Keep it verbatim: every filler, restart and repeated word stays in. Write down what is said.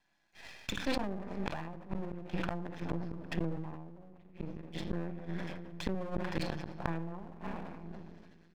Czy ktoś ma uwagę, w jakikolwiek sposób, czy mentalny, czy fizyczny, czy ktoś nas palnął?